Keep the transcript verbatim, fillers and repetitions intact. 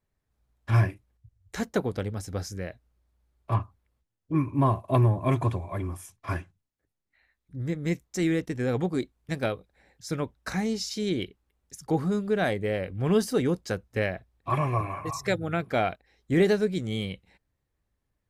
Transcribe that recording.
はい。立ったことあります？バスで。あ、うん、まあ、あの、あることはあります。はい。め、めっちゃ揺れてて、だから僕、なんか、その開始ごふんぐらいでものすごい酔っちゃって、あらららで、しら。かもなんか、揺れた時に、